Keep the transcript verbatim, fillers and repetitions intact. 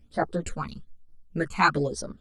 Chapter twenty. Metabolism.